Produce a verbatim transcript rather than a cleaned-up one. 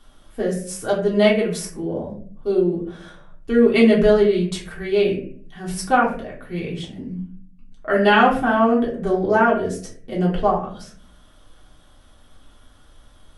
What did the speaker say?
of the negative school who, through inability to create, have scoffed at creation, are now found the loudest in applause.